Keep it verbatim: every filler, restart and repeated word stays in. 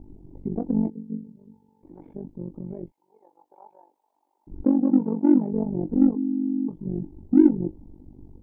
Всегда принять совершенство в окружающем мире, оно заражает. Кто угодно другой, наверное, принял ложное, ну,